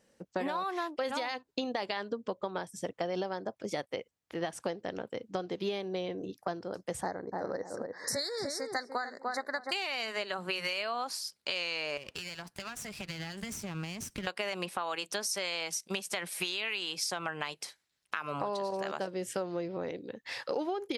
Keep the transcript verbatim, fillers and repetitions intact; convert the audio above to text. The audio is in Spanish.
Pero no, no, pues no. Ya indagando un poco más acerca de la banda, pues ya te, te das cuenta, ¿no? De dónde vienen y cuándo empezaron y todo eso. Sí, sí, tal cual. Yo creo que de los videos eh, y de los temas en general de Siamés, creo que de mis favoritos es mister Fear y Summer Night. Amo mucho oh, esos temas. También son muy buenos. Hubo un,